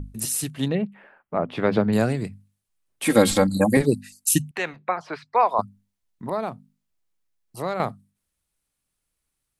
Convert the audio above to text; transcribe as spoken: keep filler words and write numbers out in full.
discipliné, bah, tu vas jamais y arriver. Tu vas jamais y arriver. Si t'aimes pas ce sport, voilà, voilà.